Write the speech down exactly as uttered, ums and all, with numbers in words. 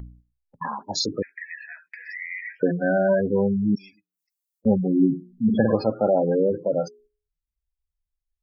posso tener algo muy, como muy, muchas cosas para ver, para